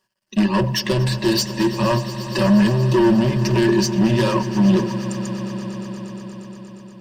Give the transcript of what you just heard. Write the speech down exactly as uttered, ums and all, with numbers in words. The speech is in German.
Die Hauptstadt des Departamento Mitre ist Villa Unión.